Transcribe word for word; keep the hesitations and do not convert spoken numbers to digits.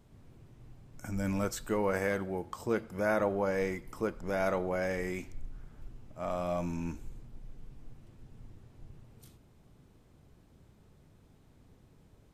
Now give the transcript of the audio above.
And then let's go ahead, we'll click that away, click that away. Um,